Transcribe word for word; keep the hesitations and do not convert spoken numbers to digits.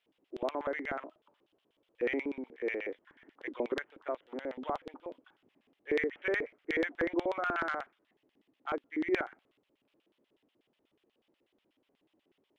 cubano-americano en eh, el Congreso de Estados Unidos en Washington. Eh, sé que tengo una actividad